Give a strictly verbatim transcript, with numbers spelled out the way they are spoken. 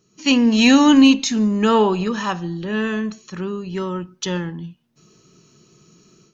Everything you need to know you have learned through your journey.